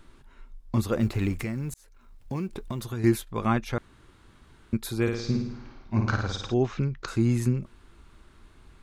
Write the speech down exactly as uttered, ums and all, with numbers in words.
unsere Intelligenz und unsere Hilfsbereitschaft einzusetzen und Katastrophen, Krisen